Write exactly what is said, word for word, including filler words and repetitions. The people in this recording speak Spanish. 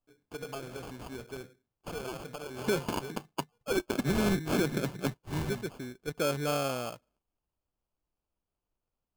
¿Qué te parece si, si este, se hace parodia? Este sí, esta es la...